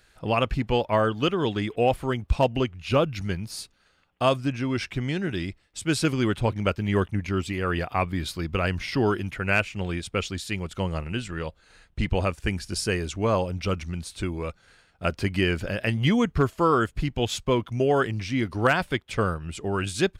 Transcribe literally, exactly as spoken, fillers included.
A lot of people are literally offering public judgments of the Jewish community. Specifically, we're talking about the New York, New Jersey area, obviously, but I'm sure internationally, especially seeing what's going on in Israel, people have things to say as well and judgments to uh, uh, to give. And you would prefer if people spoke more in geographic terms or zip